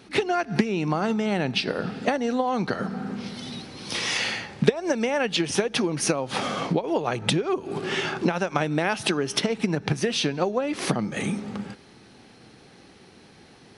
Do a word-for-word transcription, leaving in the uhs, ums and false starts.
cannot be my manager any longer." Then the manager said to himself, "What will I do now that my master has taken the position away from me?"